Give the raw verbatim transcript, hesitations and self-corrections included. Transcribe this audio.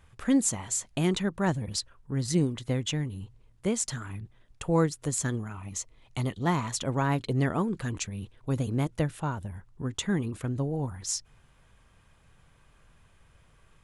Princess and her brothers resumed their journey, this time towards the sunrise, and at last arrived in their own country, where they met their father, returning from the wars.